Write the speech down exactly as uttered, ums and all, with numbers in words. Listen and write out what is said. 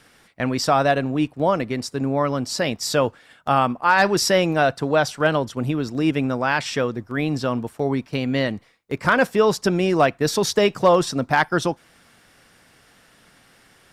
And we saw that in week one against the New Orleans Saints. So um, I was saying uh, to Wes Reynolds when he was leaving the last show, the Green Zone, before we came in, it kind of feels to me like this will stay close and the Packers will